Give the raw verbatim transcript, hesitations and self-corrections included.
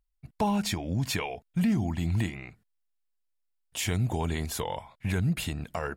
八九五九六零零。全国连锁人品耳